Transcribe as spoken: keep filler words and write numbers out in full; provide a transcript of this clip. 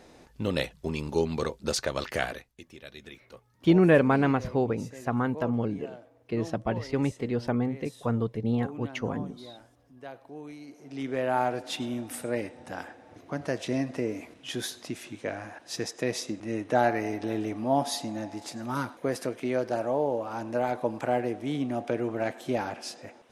Non è un ingombro da scavalcare y tirare dritto. Tiene una hermana más joven, Samantha Mulder, que desapareció misteriosamente cuando tenía ocho años. Da cui liberarci in fretta. Quanta gente giustifica se stessi di dare l'elemosina, dice ma questo che io darò andrà a comprare vino per ubriacarsi.